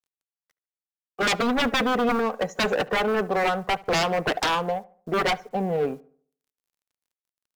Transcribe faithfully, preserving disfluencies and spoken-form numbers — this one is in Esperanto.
La vivo de virino estas eterne brulanta flamo de amo, diras unuj.